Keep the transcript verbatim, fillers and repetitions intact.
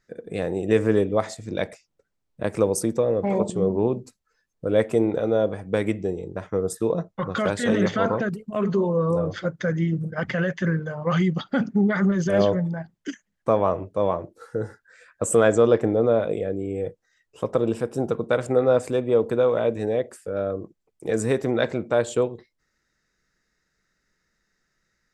يعني ليفل الوحش في الأكل. أكلة بسيطة ما بتاخدش اه مجهود، ولكن أنا بحبها جدا يعني. لحمة مسلوقة ما فيهاش فكرتني أي الفتة حوارات. دي برضو. اه الفتة دي من الأكلات الرهيبة الواحد ما يزهقش اه منها. طبعا طبعا. اصلا عايز اقول لك ان انا يعني الفتره اللي فاتت انت كنت عارف ان انا في ليبيا وكده وقاعد هناك، ف يعني زهقت من الاكل بتاع الشغل.